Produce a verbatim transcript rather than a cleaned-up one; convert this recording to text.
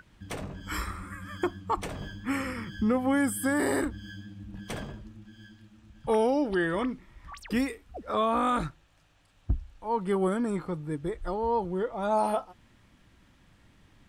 ¡No puede ser! ¡Oh, weón! ¿Qué? ¡Ah! ¡Oh, qué weón, hijos de pe... ¡Oh, weón! ¡Ah!